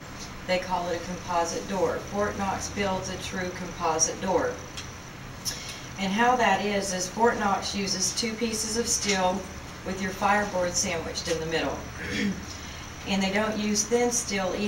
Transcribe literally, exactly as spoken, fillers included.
They call it a composite door. Fort Knox builds a true composite door. And how that is, is Fort Knox uses two pieces of steel with your fireboard sandwiched in the middle. And they don't use thin steel either.